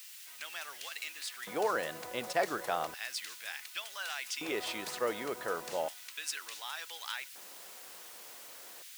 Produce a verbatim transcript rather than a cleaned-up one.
No matter what industry you're in, Integricom has your back. Don't let I T issues throw you a curveball. Visit Reliable I T.